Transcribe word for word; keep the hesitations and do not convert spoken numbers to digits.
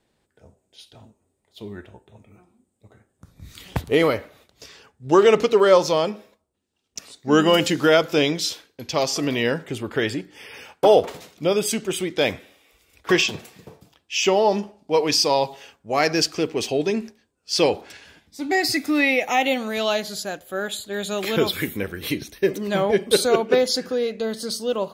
Don't. Just don't. That's what we were told. Don't do it. Okay. Anyway, we're going to put the rails on. We're going to grab things and toss them in the air because we're crazy. Oh, another super sweet thing. Christian, show them what we saw, why this clip was holding. So, so basically, I didn't realize this at first. There's a little... Because we've never used it. No. So basically, there's this little